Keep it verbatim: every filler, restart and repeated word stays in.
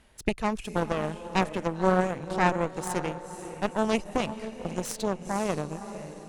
Be comfortable there after the roar and clatter of the city, and only think of the still quiet of it.